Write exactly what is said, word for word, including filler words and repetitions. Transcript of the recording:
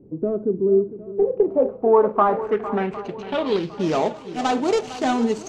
darker blue. It can take four to five, six months to totally heal, and I would have shown this